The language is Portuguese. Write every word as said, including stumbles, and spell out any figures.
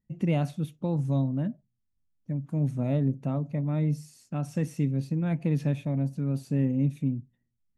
entre aspas, povão, né? Tem um cão velho e tal, que é mais acessível. Assim, não é aqueles restaurantes que você, enfim.